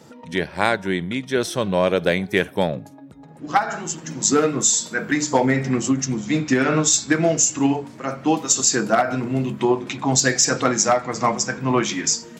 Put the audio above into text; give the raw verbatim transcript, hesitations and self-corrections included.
de rádio e mídia sonora da Intercom. O rádio nos últimos anos, né, principalmente nos últimos vinte anos, demonstrou para toda a sociedade no mundo todo que consegue se atualizar com as novas tecnologias.